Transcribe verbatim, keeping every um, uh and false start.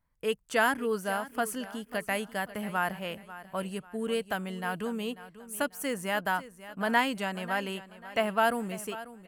ایک چار روزہ فصل کی کٹائی کا تہوار ہے اور یہ پورے تمل ناڈو میں سب سے زیادہ منائے جانے والے تہواروں میں سے